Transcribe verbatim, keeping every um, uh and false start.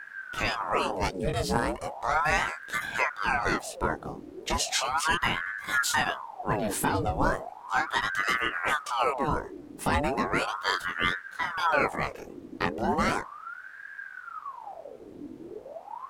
Can't read what you designed it, brother. Heck, you love Sparkle. Just change your name and seven. When you found the one, you're gonna deliver right to your door. Finding the rating agent can be nerve-wracking. And blue out.